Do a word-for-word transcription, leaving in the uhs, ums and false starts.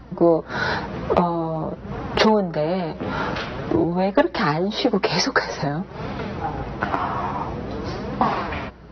그 어, 좋은데 왜 그렇게 안 쉬고 계속 하세요?